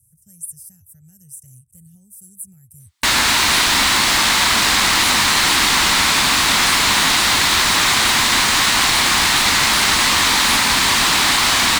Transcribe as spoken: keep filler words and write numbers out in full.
place to shop for Mother's Day than Whole Foods Market.